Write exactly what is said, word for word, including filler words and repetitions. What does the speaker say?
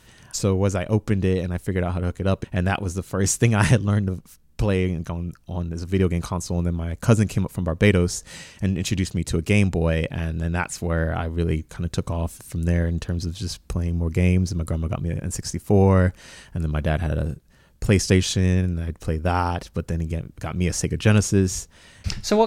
So as I opened it and I figured out how to hook it up, and that was the first thing I had learned to play on, on this video game console. And then my cousin came up from Barbados and introduced me to a Game Boy. And then that's where I really kind of took off from there in terms of just playing more games. And my grandma got me an N sixty-four, and then my dad had a PlayStation, and I'd play that. But then he got me a Sega Genesis. So what